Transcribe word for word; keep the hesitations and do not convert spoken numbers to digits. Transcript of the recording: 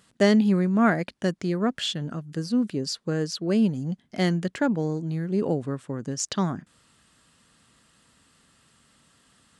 Then he remarked that the eruption of Vesuvius was waning and the trouble nearly over for this time.